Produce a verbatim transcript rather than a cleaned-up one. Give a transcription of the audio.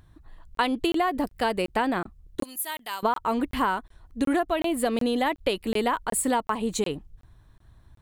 अंटीला धक्का देताना तुमचा डावा अंगठा दृढपणे जमिनीला टेकलेला असला पाहिजे.